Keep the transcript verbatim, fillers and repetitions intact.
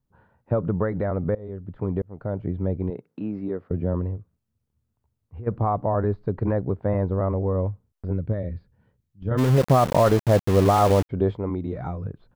helped to break down the barriers between different countries, making it easier for Germany hip-hop artists to connect with fans around the world. In the past, German hip-hop artists had to rely on traditional media outlets,